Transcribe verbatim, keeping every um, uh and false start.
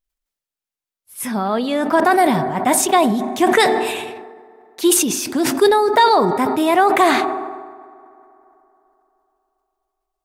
そういうことなら私が一曲、騎士祝福の歌を歌ってやろうか。